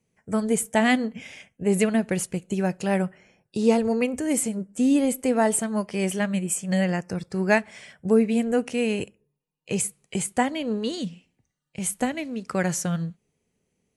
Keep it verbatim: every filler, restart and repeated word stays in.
dónde están desde una perspectiva, claro. Y al momento de sentir este bálsamo que es la medicina de la tortuga, voy viendo que es, están en mí, están en mi corazón.